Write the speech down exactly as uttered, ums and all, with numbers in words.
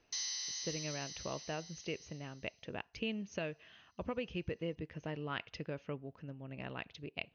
sitting around twelve thousand steps, and now I'm back to about ten. So I'll probably keep it there because I like to go for a walk in the morning. I like to be active